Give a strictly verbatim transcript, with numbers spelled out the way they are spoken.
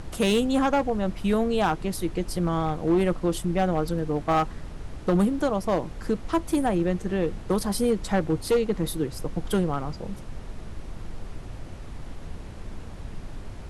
개인이 하다 보면 비용이 아낄 수 있겠지만 오히려 그걸 준비하는 와중에 너가 너무 힘들어서 그 파티나 이벤트를 너 자신이 잘 못 즐기게 될 수도 있어. 걱정이 많아서.